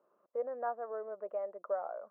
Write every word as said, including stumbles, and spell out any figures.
Then another rumour began to grow.